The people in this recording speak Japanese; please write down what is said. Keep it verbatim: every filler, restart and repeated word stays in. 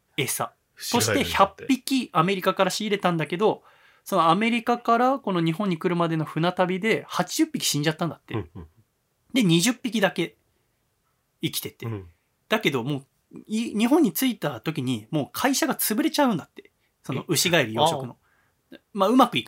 餌としてひゃっぴきアメリカから仕入れたんだけど、そのアメリカからこの日本に来るまでの船旅ではちじゅっぴき死んじゃったんだって、うんうん、でにじゅっぴきだけ生きてて、うん、だけどもう日本に着いた時にもう会社が潰れちゃうんだって、その牛ガエル養殖の、まあうまくい